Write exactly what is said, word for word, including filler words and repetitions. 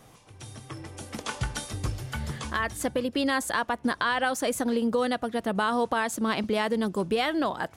At sa Pilipinas, apat na araw sa isang linggo na pagtatrabaho para sa mga empleyado ng gobyerno at